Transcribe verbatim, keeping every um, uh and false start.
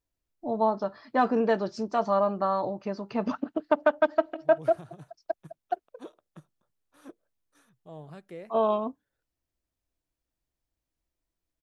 어, 맞아. 야, 근데 너 진짜 잘한다. 어, 계속 해봐. 어, 뭐야? 어, 할게. 어.